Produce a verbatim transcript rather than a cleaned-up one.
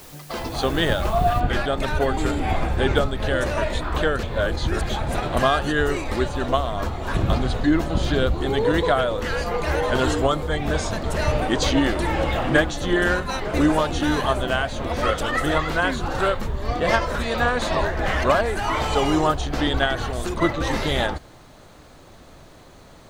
So Mia, they've done the portrait, they've done the characters, character excerpts. I'm out here with your mom on this beautiful ship in the Greek islands, and there's one thing missing. It's you. Next year, we want you on the national trip. And to be on the national trip, you have to be a national, right? So we want you to be a national as quick as you can.